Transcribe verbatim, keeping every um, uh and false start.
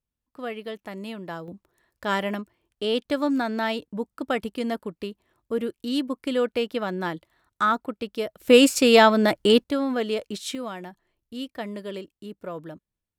വഴികൾ തന്നെയുണ്ടാവും. കാരണം ഏറ്റവും നന്നായി ബുക്ക് പഠിക്കുന്ന കുട്ടി ഒരു ഇ ബുക്കിലോട്ടേക്ക് വന്നാൽ ആ കുട്ടിക്ക് ഫേസ് ചെയ്യാവുന്ന ഏറ്റവും വലിയ ഇഷ്യൂ ആണ് ഈ കണ്ണുകളിൽ ഈ പ്രോബ്ലം.